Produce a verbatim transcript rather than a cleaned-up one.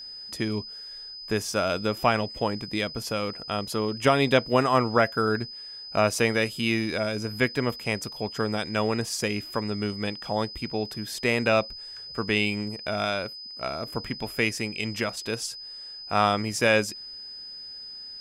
to this uh, the final point of the episode. Um, so Johnny Depp went on record uh, saying that he uh, is a victim of cancel culture and that no one is safe from the movement, calling people to stand up for being uh, uh, for people facing injustice. Um, he says,